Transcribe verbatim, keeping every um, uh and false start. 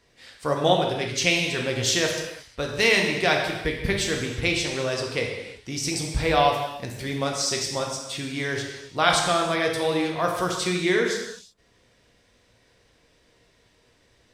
for a moment to make a change or make a shift. But then you've got to keep big picture and be patient, realize, okay, these things will pay off in three months, six months, two years. LashCon, like I told you, our first two years,